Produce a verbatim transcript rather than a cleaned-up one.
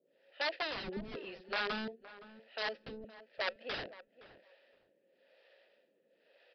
Half an hour is long house from here.